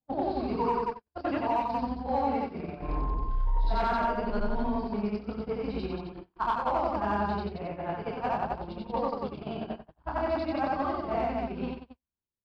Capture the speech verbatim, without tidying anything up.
Músicos, os negócios políticos, já que os ministros decidiram, após a declaração de imposto de renda, as verificações devem seguir